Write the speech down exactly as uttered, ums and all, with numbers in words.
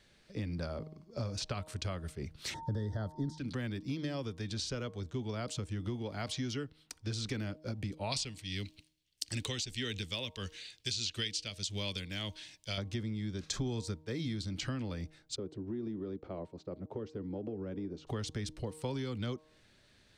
in uh, uh, stock photography. And they have instant branded email that they just set up with Google Apps. So if you're a Google Apps user, this is going to be awesome for you. And of course, if you're a developer, this is great stuff as well. They're now uh, giving you the tools that they use internally. So it's really, really powerful stuff. And of course, they're mobile ready, the Squarespace Portfolio Note.